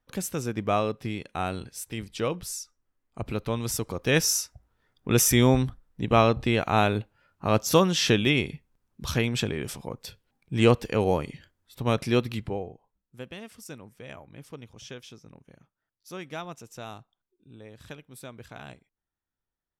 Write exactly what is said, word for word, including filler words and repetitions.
בפודקאסט הזה דיברתי על סטיב ג'ובס, אפלטון וסוקרטס, ולסיום דיברתי על הרצון שלי, בחיים שלי לפחות, להיות הרואי. זאת אומרת, להיות גיבור. ומאיפה זה נובע, או מאיפה אני חושב שזה נובע. זוהי גם הצצה לחלק מסוים בחיי.